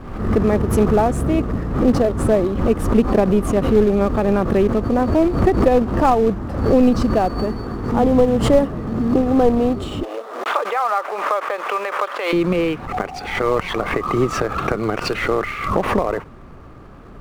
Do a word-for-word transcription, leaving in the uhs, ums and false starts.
Cât mai puțin plastic, încerc să-i explic tradiția fiului meu care n-a trăit-o până acum. Cred că caut unicitate. Animăluțe, mai mici. Totdeauna cumpăr pentru nepoței mei. Mărțișor și la fetiță, tot mărțișor, o floare.